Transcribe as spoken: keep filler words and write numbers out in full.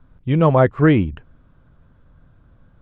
You know my creed.